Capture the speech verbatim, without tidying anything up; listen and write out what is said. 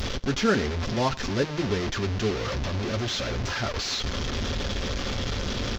Returning, Locke led the way to a door on the other side of the house.